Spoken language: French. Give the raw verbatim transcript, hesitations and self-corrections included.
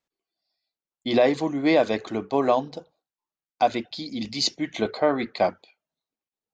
Il a évolué avec le Boland avec qui il dispute le Currie Cup.